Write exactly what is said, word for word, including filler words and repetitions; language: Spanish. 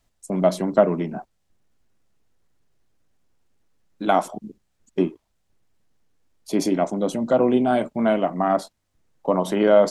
Fundación Carolina. La, fu- sí, sí, sí, la Fundación Carolina es una de las más conocidas